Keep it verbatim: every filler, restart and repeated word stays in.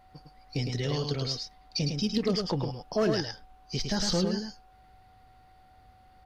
entre otros, en títulos como Hola, ¿estás sola?